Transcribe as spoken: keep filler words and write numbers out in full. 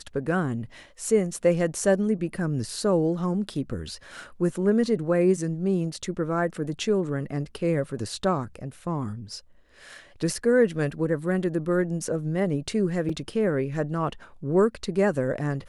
begun, since they had suddenly become the sole homekeepers, with limited ways and means to provide for the children and care for the stock and farms. Discouragement would have rendered the burdens of many too heavy to carry had not work together and